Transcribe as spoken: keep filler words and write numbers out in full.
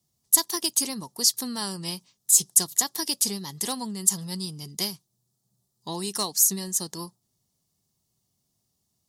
짜파게티를 먹고 싶은 마음에 직접 짜파게티를 만들어 먹는 장면이 있는데 어이가 없으면서도